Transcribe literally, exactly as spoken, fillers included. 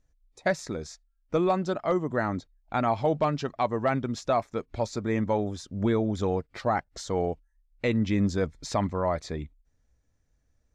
Teslas, the London Overground, and a whole bunch of other random stuff that possibly involves wheels or tracks or engines of some variety.